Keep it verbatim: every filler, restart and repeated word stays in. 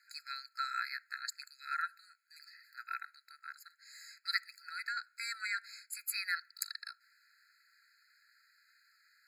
väkivaltaa ja tällaista niinku vaarantunut, vaarantunut on vaarassa. Mutta niinku noita teemoja sit siinä